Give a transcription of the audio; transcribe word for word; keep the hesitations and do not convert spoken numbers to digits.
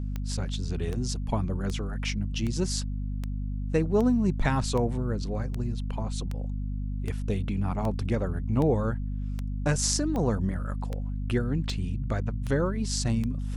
such as it is upon the resurrection of Jesus, they willingly pass over as lightly as possible, if they do not altogether ignore a similar miracle guaranteed by the very same